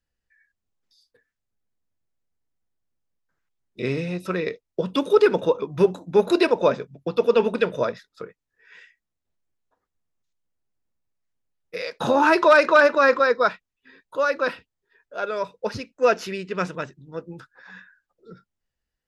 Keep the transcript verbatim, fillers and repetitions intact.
えー、それ、男でもこ、僕、僕でも怖いですよ。男の僕でも怖いですよ、それ。えー怖い怖い怖い怖い怖い怖い。怖い怖い。あの、おしっこはちびいてます、まじ。もう